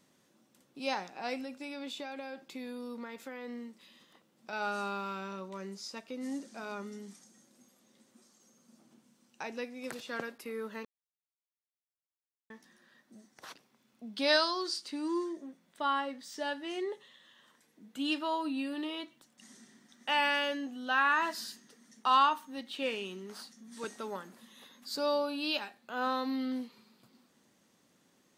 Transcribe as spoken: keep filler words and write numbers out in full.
Yeah, I'd like to give a shout out to my friend, uh, one second, um, I'd like to give a shout out to Hank Gills two five seven, Devo Unit, and last Off the Chains with the one. So yeah, um